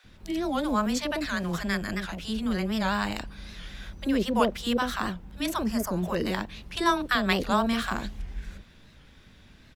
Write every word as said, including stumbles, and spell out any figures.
ไม่รู้ว่าหนูว่าไม่ใช่ปัญหาหนูขนาดนั้นนะคะพี่ที่หนูเล่นไม่ได้อะมันอยู่ที่บทพี่ปะคะไม่สมเหตุสมผลเลยอะพี่ลองอ่านมาอีกรอบไหมคะ